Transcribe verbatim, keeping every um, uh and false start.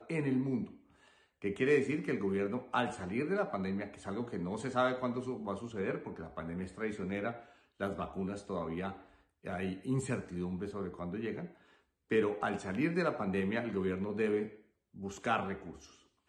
en el mundo. ¿Qué quiere decir? Que el gobierno, al salir de la pandemia, que es algo que no se sabe cuándo va a suceder, porque la pandemia es traicionera, las vacunas todavía hay incertidumbre sobre cuándo llegan, pero al salir de la pandemia el gobierno debe buscar recursos.